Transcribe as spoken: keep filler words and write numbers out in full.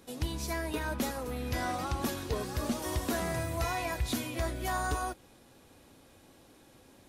你想要的温柔，我不问，我要去拥有。